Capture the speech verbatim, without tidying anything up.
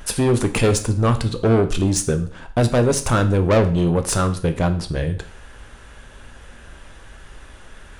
This view of the case did not at all please them, as by this time they well knew what sounds their guns made.